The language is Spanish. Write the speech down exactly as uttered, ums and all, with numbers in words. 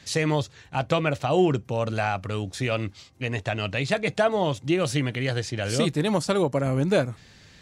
Agradecemos a Tomer Faur por la producción en esta nota. Y ya que estamos, Diego, sí, ¿me querías decir algo? Sí, tenemos algo para vender.